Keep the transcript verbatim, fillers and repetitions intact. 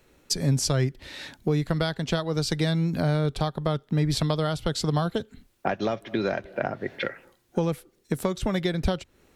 insight. Will you come back and chat with us again, uh, talk about maybe some other aspects of the market? I'd love to do that, uh, Victor. Well, if, if folks want to get in touch,